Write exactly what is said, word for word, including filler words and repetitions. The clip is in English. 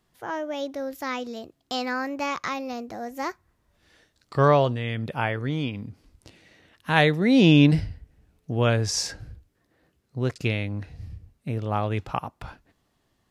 far away there was an island, and on that island there was a girl named Irene. Irene was licking a lollipop.